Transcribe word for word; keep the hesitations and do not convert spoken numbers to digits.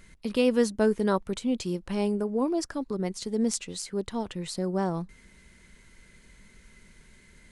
It gave us both an opportunity of paying the warmest compliments to the mistress who had taught her so well.